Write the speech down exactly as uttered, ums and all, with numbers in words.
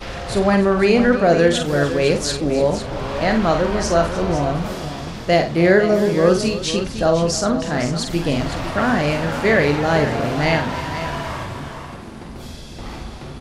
So when Marie and her brothers were away at school, and Mother was left alone, that dear little rosy-cheeked fellow sometimes began to cry in a very lively manner.